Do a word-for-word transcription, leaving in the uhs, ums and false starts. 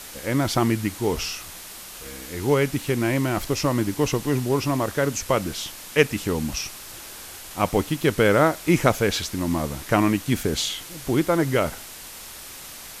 ένας αμυντικός. Εγώ έτυχε να είμαι αυτός ο αμυντικός ο οποίος μπορούσε να μαρκάρει τους πάντες. Έτυχε όμως. Από εκεί και πέρα είχα θέση στην ομάδα, κανονική θέση, που ήταν γκάρ.